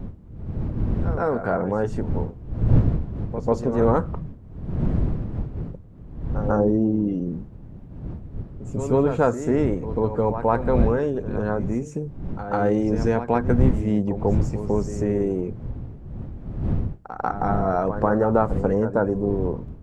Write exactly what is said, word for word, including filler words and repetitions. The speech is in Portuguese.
Não, cara, mas tipo, posso continuar? Aí, em cima do chassi, coloquei uma placa-mãe, eu já disse. Aí usei a placa de vídeo como se fosse a, a, o painel da frente ali do,